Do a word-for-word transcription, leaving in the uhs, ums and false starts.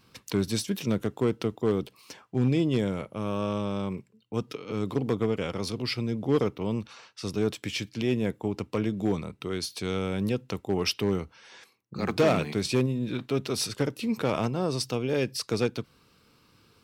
То есть, действительно, какое-то такое вот уныние. а, Вот, э, грубо говоря, разрушенный город, он создает впечатление какого-то полигона. То есть, э, нет такого, что... Да, то Картонный. есть, я не... то эта с- картинка, она заставляет сказать